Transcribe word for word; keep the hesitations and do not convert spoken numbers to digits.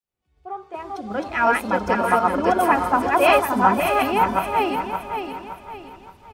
ព្រមទាំងជំរុញឲ្យសមាជិករបស់ខ្លួនសាងសង់ផ្ទះសម្រាប់គ្នា